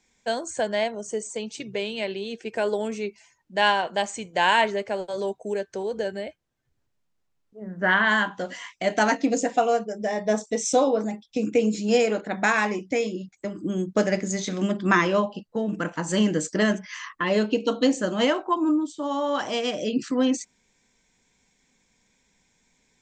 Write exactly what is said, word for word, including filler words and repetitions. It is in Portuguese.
cansa, né? Você se sente bem ali, fica longe da, da cidade, daquela loucura toda, né? Exato. Eu estava aqui, você falou da- da- das pessoas, né? Que quem tem dinheiro, trabalha e tem, tem um um poder aquisitivo muito maior, que compra fazendas grandes. Aí eu que estou pensando, eu como não sou é, influenciadora